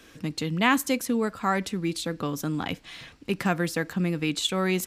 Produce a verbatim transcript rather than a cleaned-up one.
gymnastics who work hard to reach their goals in life. It covers their coming of age stories